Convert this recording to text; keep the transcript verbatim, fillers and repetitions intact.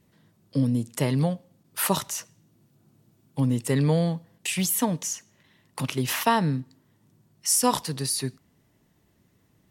on est tellement forte, on est tellement puissante. Quand les femmes sortent de ce